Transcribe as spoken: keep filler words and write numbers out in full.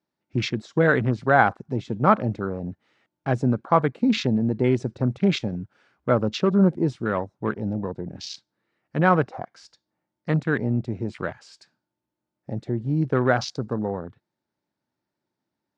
He should swear in his wrath they should not enter in, as in the provocation in the days of temptation, while the children of Israel were in the wilderness. And now the text, enter into his rest. Enter ye the rest of the Lord.